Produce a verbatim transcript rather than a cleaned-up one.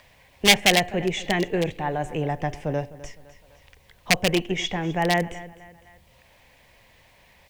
Ne feledd, hogy Isten őrt áll az életed fölött. Ha pedig Isten veled,